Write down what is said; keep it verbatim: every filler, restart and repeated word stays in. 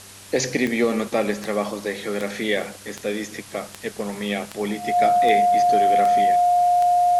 Escribió notables trabajos de geografía, estadística, economía política e historiografía.